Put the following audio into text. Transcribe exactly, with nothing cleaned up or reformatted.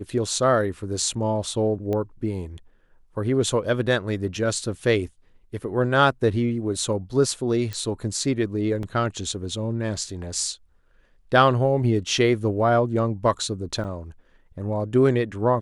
to feel sorry for this small-souled, warped being, for he was so evidently the just of faith, if it were not that he was so blissfully, so conceitedly unconscious of his own nastiness. Down home he had shaved the wild young bucks of the town, and while doing it drunk